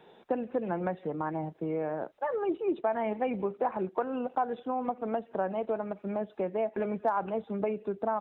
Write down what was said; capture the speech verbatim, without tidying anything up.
سلسلنا المشي معناها في ما يجيش معناها يغيبوا الساحل الكل، قالوا شنو ما فماش ترانات ولا ما فماش كذا ولا ما يساعدناش نبيتوا تران